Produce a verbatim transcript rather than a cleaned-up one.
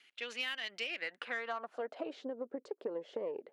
Josiana and David carried on a flirtation of a particular shade.